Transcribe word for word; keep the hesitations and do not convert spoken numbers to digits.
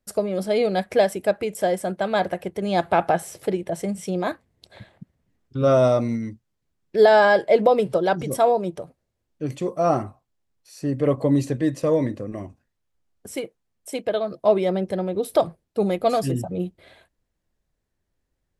comimos ahí una clásica pizza de Santa Marta que tenía papas fritas encima. La, mm, La, el vómito, la pizza vómito. el chu, ah, sí, pero comiste pizza vómito, no. Sí, sí, pero obviamente no me gustó. Tú me conoces a Sí. mí.